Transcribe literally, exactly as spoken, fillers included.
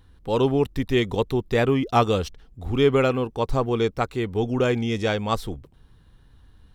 পরবর্তীতে গত তেরোই আগস্ট ঘুরে বেড়ানোর কথা বলে তাকে বগুড়ায় নিয়ে যায় মাসুম